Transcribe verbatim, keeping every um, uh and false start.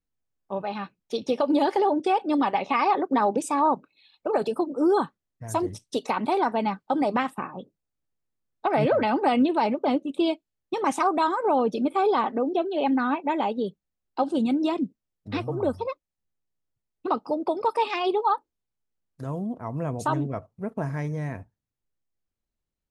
Ồ, vậy hả? Chị chị không nhớ cái lúc ông chết, nhưng mà đại khái là lúc đầu biết sao không? Lúc đầu chị không ưa, Sao xong chị? chị cảm thấy là vậy nè, ông này ba phải, ông Ừ. này lúc này ông này như vậy, lúc này như kia. Nhưng mà sau đó rồi chị mới thấy là đúng giống như em nói, đó là cái gì? Ông vì nhân dân, ai Đúng cũng rồi. được hết á. Nhưng mà cũng cũng có cái hay đúng không? Đúng, ổng là một nhân Xong vật rất là hay nha.